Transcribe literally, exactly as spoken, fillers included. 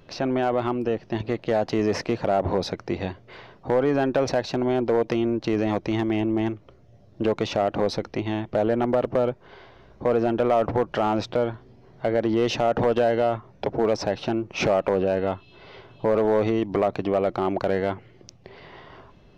Section में अब हम देखते हैं कि क्या चीज़ इसकी ख़राब हो सकती है। हॉरिजॉन्टल सेक्शन में दो तीन चीज़ें होती हैं मेन मेन जो कि शॉर्ट हो सकती हैं। पहले नंबर पर हॉरिजॉन्टल आउटपुट ट्रांजिस्टर, अगर ये शॉर्ट हो जाएगा तो पूरा सेक्शन शॉर्ट हो जाएगा और वो ही ब्लॉकेज वाला काम करेगा।